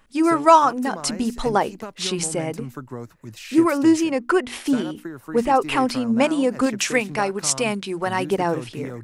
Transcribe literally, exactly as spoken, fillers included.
You were wrong not to be polite, she said. You are losing a good fee. Without counting many a good drink I would stand you when I get out of here.